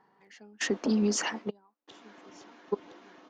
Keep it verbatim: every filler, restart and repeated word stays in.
产生是低于材料去子小多土。